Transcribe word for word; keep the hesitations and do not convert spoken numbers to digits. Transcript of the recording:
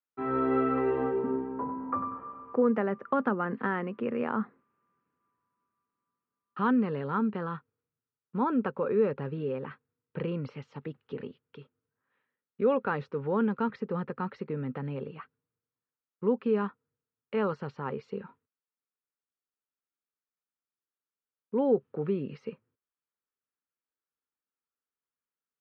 Kuuntelet Otavan äänikirjaa. Hannele Lampela, Montako yötä vielä, prinsessa Pikkiriikki. Julkaistu vuonna kaksituhattakaksikymmentäneljä. Lukija Elsa Saisio. Luukku viisi.